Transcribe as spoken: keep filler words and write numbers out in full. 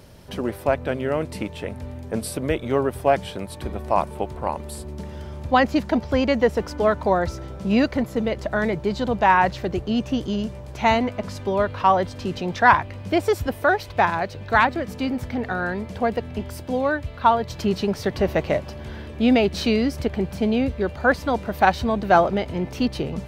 to reflect on your own teaching and submit your reflections to the thoughtful prompts. Once you've completed this Explore course, you can submit to earn a digital badge for the E T E ten Explore College Teaching track. This is the first badge graduate students can earn toward the Explore College Teaching certificate. You may choose to continue your personal professional development in teaching